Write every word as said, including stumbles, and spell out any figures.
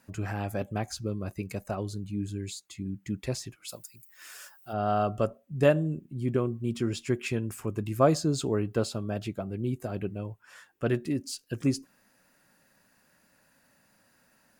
to have at maximum, I think, a thousand users to to test it or something. Uh, but then you don't need a restriction for the devices, or it does some magic underneath. I don't know, but it, it's at least